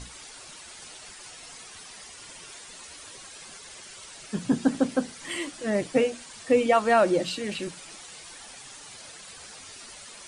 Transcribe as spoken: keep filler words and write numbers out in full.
对，可以可以，要不要也试试？